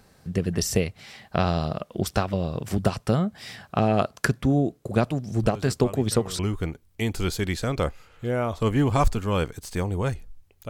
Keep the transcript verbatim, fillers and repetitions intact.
деветдесет а, остава водата, а, като когато водата е с толкова високо... into the city center. Yeah. So if you have to drive, it's the only way.